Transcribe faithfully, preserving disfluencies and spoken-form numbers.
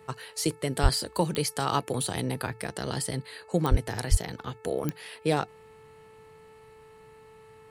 sitten taas kohdistaa apunsa ennen kaikkea tällaiseen humanitaariseen apuun. Ja